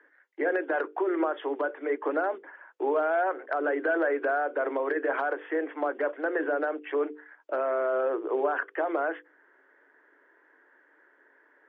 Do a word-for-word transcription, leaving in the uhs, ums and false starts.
یعنی در کل ما صحبت میکنم و علیده علیده در مورد هر صنف ما گپ نمیزنم چون وقت کم است.